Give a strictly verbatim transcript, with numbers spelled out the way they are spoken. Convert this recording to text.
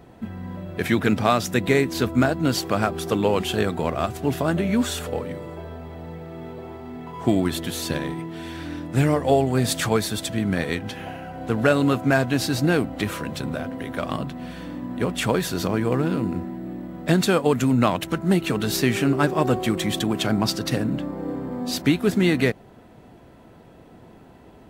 If you can pass the gates of madness, perhaps the Lord Sheogorath will find a use for you. Who is to say? There are always choices to be made. The realm of madness is no different in that regard. Your choices are your own. Enter or do not, but make your decision. I've other duties to which I must attend. Speak with me again.